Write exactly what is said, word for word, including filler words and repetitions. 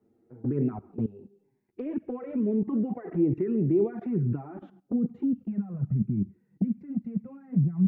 থাকবেন আপনি। এরপরে মন্তব্য পাঠিয়েছেন দেবাশিস দাস কোচি কেরালা থেকে, লিখছেন চেতনায়